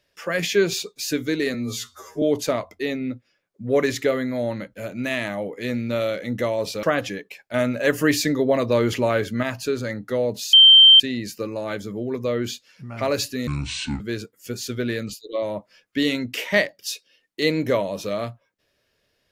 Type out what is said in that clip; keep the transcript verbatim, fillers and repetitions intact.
precious civilians caught up in what is going on uh, now in uh, in Gaza. Tragic. And every single one of those lives matters, and God sees the lives of all of those Amen. Palestinian for civilians that are being kept in Gaza